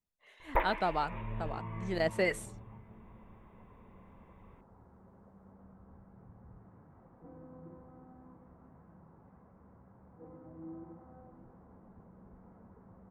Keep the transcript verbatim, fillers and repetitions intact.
اه طبعا طبعا، دي الاساس.